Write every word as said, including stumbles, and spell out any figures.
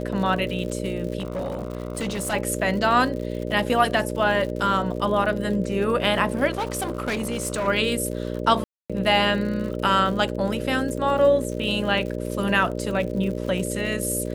commodity to people to just like spend on, and I feel like that's what um, a lot of them do. And I've heard like some crazy stories of them um, like OnlyFans models being like flown out to like new places